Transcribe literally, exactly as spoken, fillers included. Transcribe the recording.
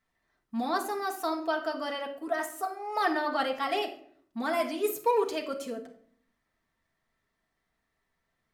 मसँग सम्पर्क गरेर कुरासम्म नगरेकाले मलाई रिस पो उठेको थियो त।